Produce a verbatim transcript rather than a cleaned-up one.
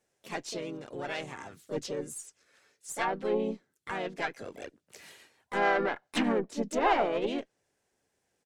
catching what I have, which is, sadly, I have got COVID. Um, today,